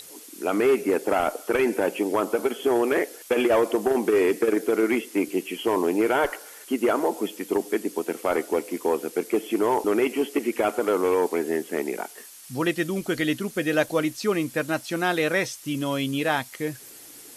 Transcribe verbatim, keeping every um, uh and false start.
la media tra trenta e cinquanta persone. Per le autobombe e per i terroristi che ci sono in Iraq, chiediamo a queste truppe di poter fare qualche cosa, perché sennò non è giustificata la loro presenza in Iraq. Volete dunque che le truppe della coalizione internazionale restino in Iraq?